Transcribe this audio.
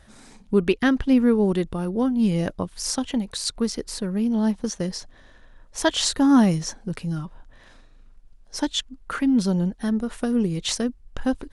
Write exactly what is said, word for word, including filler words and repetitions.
would be amply rewarded by one year of such an exquisite, serene life as this, such skies looking up, such crimson and amber foliage, so perfect,